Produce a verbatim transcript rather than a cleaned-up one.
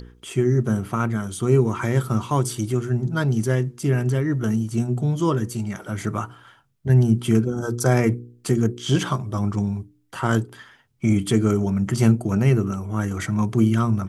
去日本发展，所以我还很好奇，就是那你在既然在日本已经工作了几年了，是吧？那你觉得在这个职场当中，它与这个我们之前国内的文化有什么不一样的吗？